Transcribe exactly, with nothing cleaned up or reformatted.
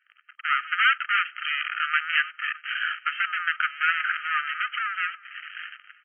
Бывают острые моменты, особенно касаясь, ну, не очень